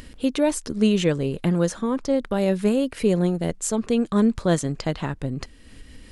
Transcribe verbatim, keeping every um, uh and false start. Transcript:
He dressed leisurely and was haunted by a vague feeling that something unpleasant had happened.